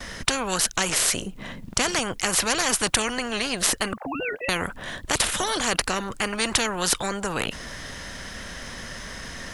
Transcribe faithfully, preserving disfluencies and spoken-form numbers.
The was icy, telling as well as the turning leaves and air that fall had come and winter was on the way.